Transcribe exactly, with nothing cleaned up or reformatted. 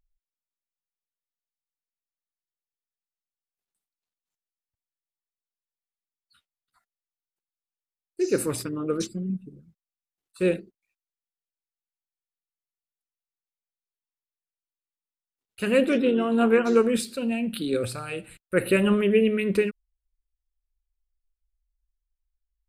Sì che forse non dovessi mentire. Sì. Credo di non averlo visto neanch'io, sai, perché non mi viene in mente